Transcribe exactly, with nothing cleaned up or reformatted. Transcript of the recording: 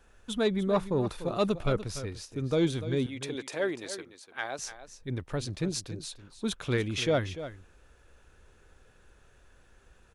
may be muffled for other purposes than those of mere utilitarianism, as, in the present instance, was clearly shown.